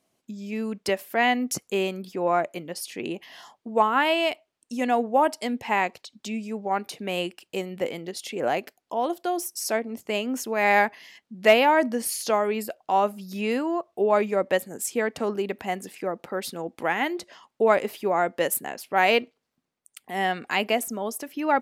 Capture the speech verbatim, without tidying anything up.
you different in your industry? Why, you know, what impact do you want to make in the industry? Like all of those certain things where they are the stories of you or your business. Here it totally depends if you're a personal brand or if you are a business, right? Um, I guess most of you are